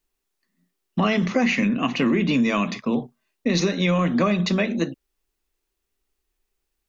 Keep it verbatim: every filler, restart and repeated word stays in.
My impression after reading the article is that you are going to make the